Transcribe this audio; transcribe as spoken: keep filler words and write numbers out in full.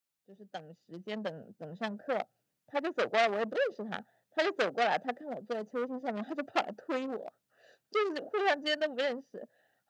就是等时间等等上课，他就走过来，我也不认识他，他就走过来，他看我坐在秋千上面，他就跑来推我，就是互相之间都不认识。